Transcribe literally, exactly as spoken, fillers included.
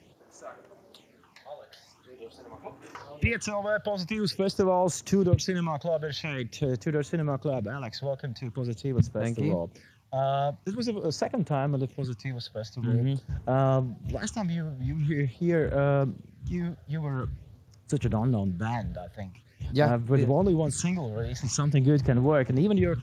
piecēlē Pozitīvas festivals, Tudor Cinema Club ir šeit. Tudor Cinema Club. Alex, welcome to Pozitīvas Festival. Thank you. Uh, this was a, a second time at the Pozitīvas Festival. Mm-hmm. uh, last time you you were here, uh, you you were such an unknown band, I think. Yeah. Uh, with yeah. only one single release, something good can work, and even your